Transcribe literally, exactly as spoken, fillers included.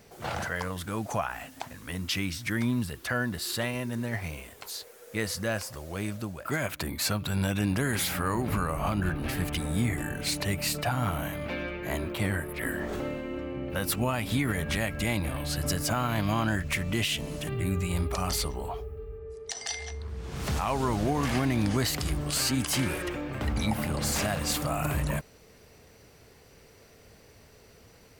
Trails go quiet, and men chase dreams that turn to sand in their hands. Guess that's the way of the West. Grafting something that endures for over one hundred fifty years takes time and character. That's why here at Jack Daniel's, it's a time-honored tradition to do the impossible. Our award-winning whiskey will see to it that you feel satisfied.